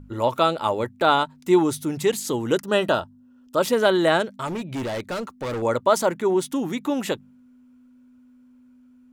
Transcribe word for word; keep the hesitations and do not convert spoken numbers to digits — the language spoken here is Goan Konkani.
लोकांक आवडटा ते वस्तूंचेर सवलत मेळटा, तशें जाल्ल्यान आमी गिरायकांक परवडपासारक्यो वस्तू विकूंक शक